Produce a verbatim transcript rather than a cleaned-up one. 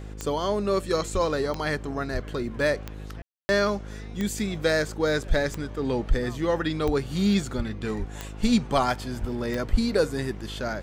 So I don't know if y'all saw that. Y'all might have to run that play back. Now you see Vasquez passing it to Lopez. You already know what he's gonna do. He botches the layup. He doesn't hit the shot.